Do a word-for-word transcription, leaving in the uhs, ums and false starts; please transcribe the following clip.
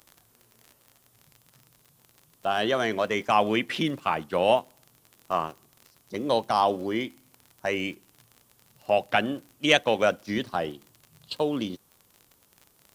但係因為我哋教會編排咗啊，整個教會係學緊呢一個嘅主題操練。